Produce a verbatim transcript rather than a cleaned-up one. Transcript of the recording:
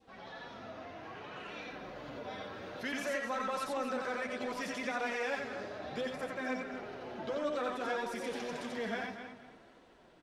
फिर से एक बार बस को अंदर करने की कोशिश की जा रही है। देख सकते हैं दोनों तरफ जो है वो शीशे टूट चुके हैं।